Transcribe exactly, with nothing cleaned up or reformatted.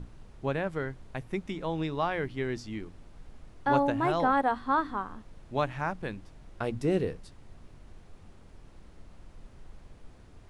Whatever, I think the only liar here is you. Oh what the my hell? god, ah ha ha. What happened? I did it.